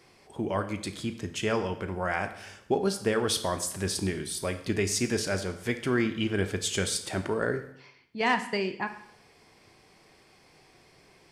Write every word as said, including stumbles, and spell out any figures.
who argued to keep the jail open were at. What was their response to this news? Like, do they see this as a victory, even if it's just temporary? Yes, they